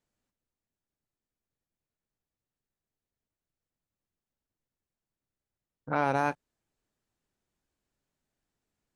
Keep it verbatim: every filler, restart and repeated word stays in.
Caraca,